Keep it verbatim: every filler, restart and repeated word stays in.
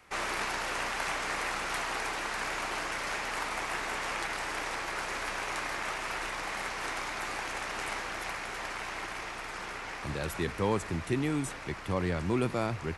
And as the applause continues, Viktoria Mullova